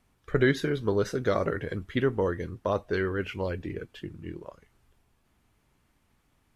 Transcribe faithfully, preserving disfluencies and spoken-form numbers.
Producers Melissa Goddard and Peter Morgan bought the original idea to New Line.